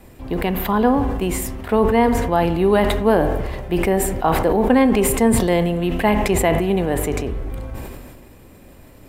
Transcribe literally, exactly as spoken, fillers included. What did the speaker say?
You can follow these programs while you are at work because of the open and distance learning we practice at the university.